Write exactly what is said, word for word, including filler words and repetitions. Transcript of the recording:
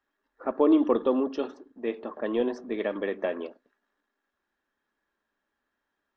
Japón importó muchos de estos cañones de Gran Bretaña.